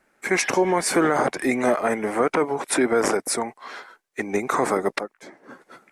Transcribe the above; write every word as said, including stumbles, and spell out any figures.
Für Stromausfälle hat Inge ein Wörterbuch zur Übersetzung in den Koffer gepackt.